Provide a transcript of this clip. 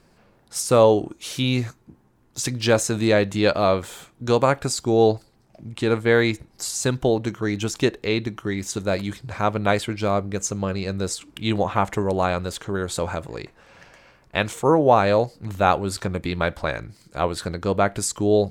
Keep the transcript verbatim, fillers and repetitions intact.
So he suggested the idea of go back to school, get a very simple degree, just get a degree so that you can have a nicer job and get some money, and this you won't have to rely on this career so heavily. And for a while, that was going to be my plan. I was going to go back to school,